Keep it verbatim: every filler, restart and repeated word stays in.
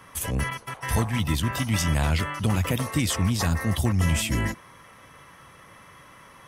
Front produit des outils d'usinage dont la qualité est soumise à un contrôle minutieux.